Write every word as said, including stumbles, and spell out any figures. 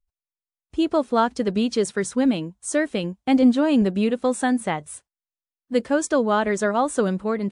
People flock to the beaches for swimming, surfing, and enjoying the beautiful sunsets. The coastal waters are also important